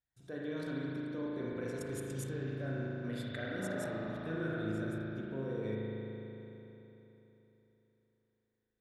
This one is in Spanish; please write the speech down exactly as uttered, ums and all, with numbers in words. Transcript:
¿Te ha llegado a salir en TikTok empresas que sí se dedican, mexicanas, que se dedican a realizar este tipo de